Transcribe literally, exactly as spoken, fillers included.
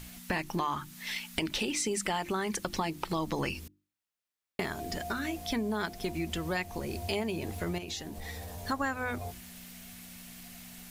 Beck Law, and K C's guidelines apply globally. And I cannot give you directly any information. However,